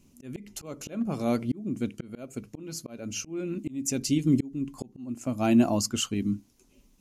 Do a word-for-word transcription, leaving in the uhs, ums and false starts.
Der Viktor-Klemperer-Jugendwettbewerb wird bundesweit an Schulen, Initiativen, Jugendgruppen und Vereine ausgeschrieben.